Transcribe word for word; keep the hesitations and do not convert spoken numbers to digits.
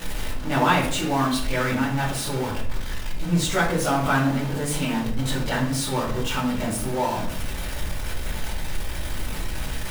Now I have two arms, Perry, and I have a sword. He struck his arm violently with his hand and took down his sword, which hung against the wall.